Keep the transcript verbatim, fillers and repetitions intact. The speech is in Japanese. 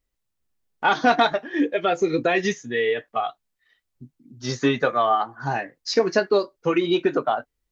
あははやっぱそこ大事っすね。やっぱ、自炊とかは。はい。しかもちゃんと鶏肉とか